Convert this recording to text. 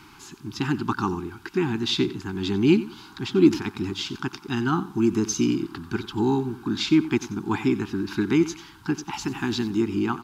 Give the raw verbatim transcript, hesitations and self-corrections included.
امتحان البكالوريا. كفايه هذا الشيء زعما جميل. شنو اللي دفعك لهذا الشيء؟ قالت لك انا وليداتي كبرتهم وكل شيء، بقيت وحيده في البيت، قلت احسن حاجه ندير هي